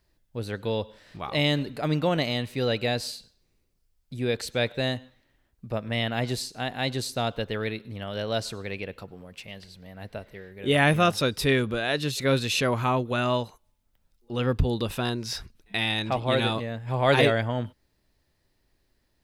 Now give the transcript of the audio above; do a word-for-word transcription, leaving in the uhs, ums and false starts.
was their goal. Wow. And, I mean, going to Anfield, I guess you expect that. But, man, I just I, I just thought that they were going to, you know, that Leicester were going to get a couple more chances, man. I thought they were going to. Yeah, I thought so, too. But that just goes to show how well Liverpool defends. And how hard, you know, they, yeah, how hard they I, are at home.